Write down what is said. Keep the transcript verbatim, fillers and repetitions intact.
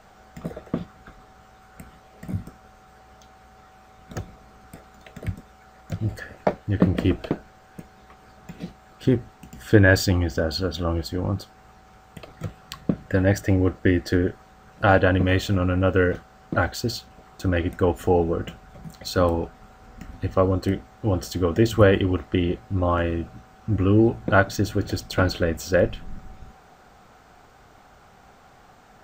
Okay, you can keep keep finessing it as, as long as you want. The next thing would be to add animation on another axis to make it go forward. So if I want to want to go this way, it would be my blue axis, which just translates Z.